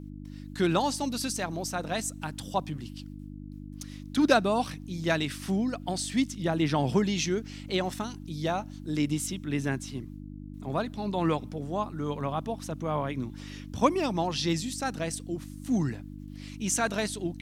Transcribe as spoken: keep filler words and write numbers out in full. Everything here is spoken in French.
que l'ensemble de ce sermon s'adresse à trois publics. Tout d'abord, il y a les foules, ensuite il y a les gens religieux et enfin il y a les disciples, les intimes. On va les prendre dans l'ordre pour voir le, le rapport que ça peut avoir avec nous. Premièrement, Jésus s'adresse aux foules. Il s'adresse aux